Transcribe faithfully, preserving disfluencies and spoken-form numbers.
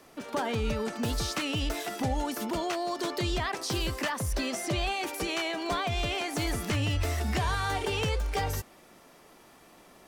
Поют мечты, пусть будут ярче краски в свете моей звезды. Горит костер.